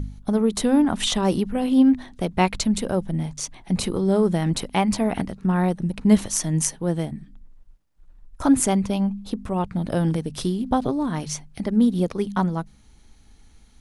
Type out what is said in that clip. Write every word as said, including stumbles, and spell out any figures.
On the return of Shah Ibrahim, they begged him to open it, and to allow them to enter and admire the magnificence within. Consenting, he brought not only the key, but a light, and immediately unlocked